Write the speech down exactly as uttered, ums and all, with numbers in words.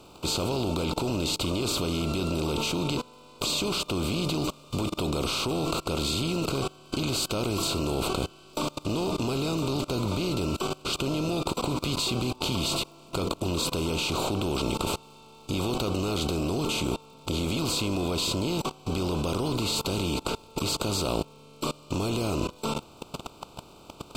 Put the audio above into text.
рисовал угольком на стене своей бедной лачуги все, что видел, будь то горшок, корзинка или старая циновка. Но Малян был так беден, что не мог купить себе кисть, как у настоящих художников. И вот однажды ночью явился ему во сне белобородый старик и сказал: «Малян,